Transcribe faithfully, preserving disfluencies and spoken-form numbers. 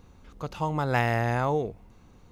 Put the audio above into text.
ก็ท่องมาแล้ว